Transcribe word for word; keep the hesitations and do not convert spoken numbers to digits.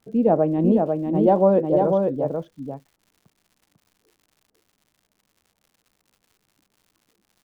Tira, baina nira, baina nahiago erroskiak.